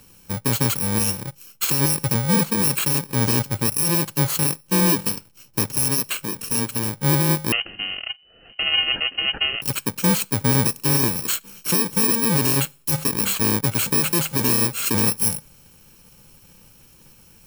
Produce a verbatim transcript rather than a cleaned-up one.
that this is unravel, stating that the beautiful website invites before edits insert any event or products or content even or it's the piece of media areas, so uploading your videos effortlessly with the Squarespace Video Studio app.